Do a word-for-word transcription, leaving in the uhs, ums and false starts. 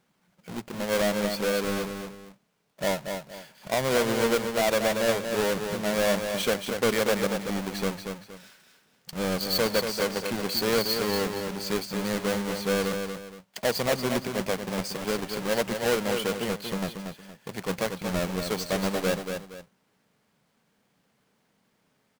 lite med varandra och så är det, ja, ja men jag var väldigt nära vänner då när jag försökte börja vända med dem liksom. Så sa jag bara att det var kul att se oss och det ses det mer gånger och så är det. Ja, sen hade vi lite kontakt med Messenger liksom. Jag var typ kvar i Norrköping eftersom jag fick kontakt med henne och så stannade där.